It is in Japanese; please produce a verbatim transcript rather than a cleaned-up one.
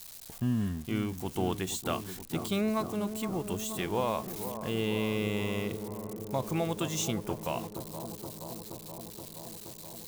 いうことでした。で金額の規模としては、えーまあ、熊本地震とか